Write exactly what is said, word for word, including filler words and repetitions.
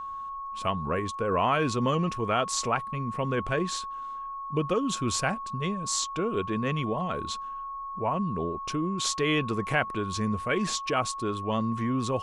Some raised their eyes a moment without slackening from their pace, but those who sat ne'er stirred in any wise. One or two stared the captives in the face, just as one views a